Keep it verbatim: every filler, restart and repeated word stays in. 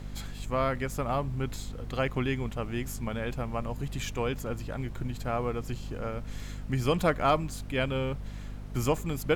Ich war gestern Abend mit drei Kollegen unterwegs. Meine Eltern waren auch richtig stolz, als ich angekündigt habe, dass ich äh, mich Sonntagabend gerne besoffen ins Bett